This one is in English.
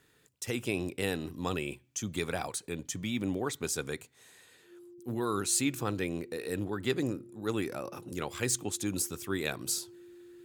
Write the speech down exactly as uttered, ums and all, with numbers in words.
taking in money to give it out. And to be even more specific, we're seed funding and we're giving really, uh, you know, high school students the three M's.